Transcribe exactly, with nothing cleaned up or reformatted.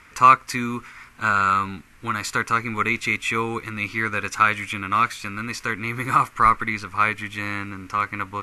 talk to, um, when I start talking about H H O and they hear that it's hydrogen and oxygen, then they start naming off properties of hydrogen and talking about